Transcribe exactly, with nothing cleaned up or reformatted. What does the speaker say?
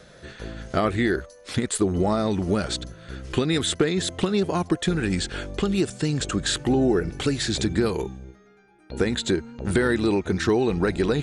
Out here, it's the Wild West. Plenty of space, plenty of opportunities, plenty of things to explore and places to go. Thanks to very little control and regulation,